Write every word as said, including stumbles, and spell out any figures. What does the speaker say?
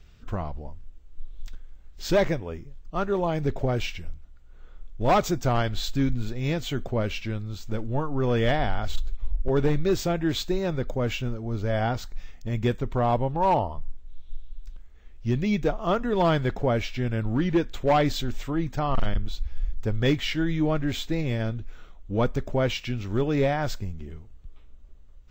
problem. Secondly, underline the question. Lots of times students answer questions that weren't really asked, or they misunderstand the question that was asked and get the problem wrong. You need to underline the question and read it twice or three times to make sure you understand what the question's really asking you.